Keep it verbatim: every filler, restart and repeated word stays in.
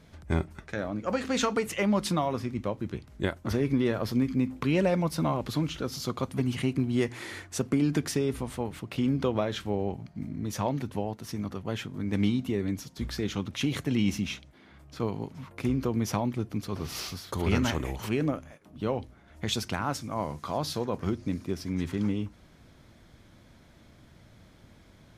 Ja. Keine Ahnung. Aber ich bin schon ein bisschen emotionaler, seit ich Papi bin. Ja. Also irgendwie, also nicht, nicht brüllen emotional, aber sonst, also so gerade wenn ich irgendwie so Bilder sehe von, von, von Kindern, weißt, die misshandelt worden sind, oder weißt, in den Medien, wenn du so Zeug siehst, oder Geschichten liest, so Kinder misshandelt und so, das, das früher, schon noch. Früher, ja, hast du das gelesen? Ah, krass, oder? Aber heute nimmt dir das irgendwie viel mehr.